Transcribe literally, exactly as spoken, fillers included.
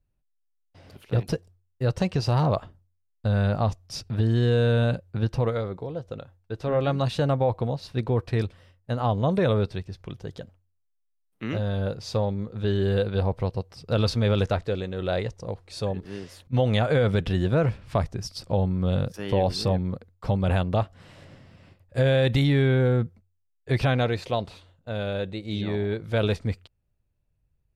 Jag, t- jag tänker så här va. Uh, att vi, vi tar och övergår lite nu. Vi tar och lämnar Kina bakom oss. Vi går till en annan del av utrikespolitiken. Mm. Uh, som vi, vi har pratat, eller som är väldigt aktuell i nuläget och som Precis. många överdriver faktiskt om uh, vad som kommer hända. Uh, det är ju Ukraina-Ryssland. Uh, det är ja. ju väldigt mycket